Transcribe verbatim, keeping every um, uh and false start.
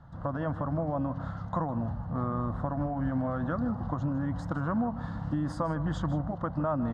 Продаємо формовану крону, формуємо ялинку, кожен рік стрижемо і найбільше був попит на них.